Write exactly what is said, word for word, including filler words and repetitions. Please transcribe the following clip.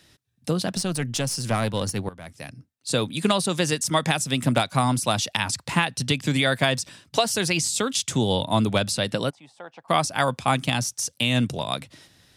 those episodes are just as valuable as they were back then. So you can also visit smartpassiveincome.com slash askpat to dig through the archives. Plus, there's a search tool on the website that lets you search across our podcasts and blog.